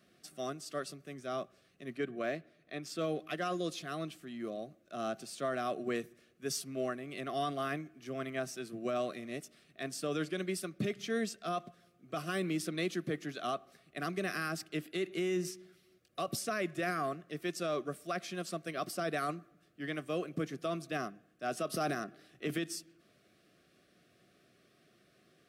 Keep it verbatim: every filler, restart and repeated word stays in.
It's fun, start some things out in a good way. And so I got a little challenge for you all uh, to start out with this morning, and online joining us as well in it. And so there's going to be some pictures up behind me, some nature pictures up, and I'm going to ask if it is upside down, if it's a reflection of something upside down, you're going to vote and put your thumbs down. That's upside down. If it's